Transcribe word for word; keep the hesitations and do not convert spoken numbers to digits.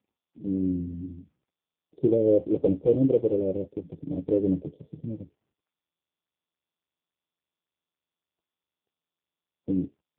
Mm, sí, lo, lo conozco de nombre, pero la verdad es que no creo que no escuche ese nombre. Sí.